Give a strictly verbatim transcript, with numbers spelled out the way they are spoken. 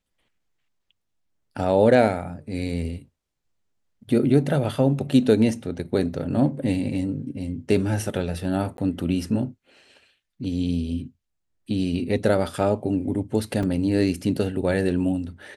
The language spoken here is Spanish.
Ahora, eh, yo, yo he trabajado un poquito en esto, te cuento, ¿no? Eh, En, en temas relacionados con turismo y, y he trabajado con grupos que han venido de distintos lugares del mundo.